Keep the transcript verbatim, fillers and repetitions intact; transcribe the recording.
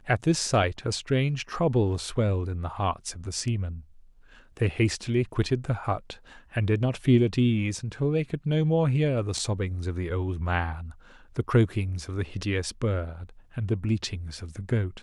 At this sight a strange trouble swelled in the hearts of the seamen. They hastily quitted the hut, and did not feel at ease until they could no more hear the sobbings of the old man, the croakings of the hideous bird, and the bleatings of the goat.